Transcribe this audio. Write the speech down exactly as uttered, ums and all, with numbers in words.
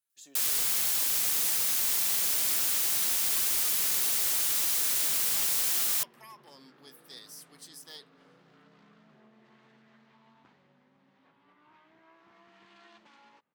A problem with this, which is that